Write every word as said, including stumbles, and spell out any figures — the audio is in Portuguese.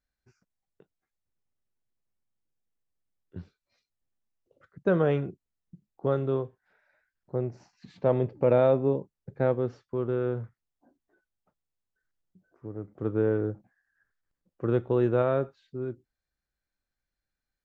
Porque também, quando, quando se está muito parado, acaba-se por, eh, por perder, perder qualidades.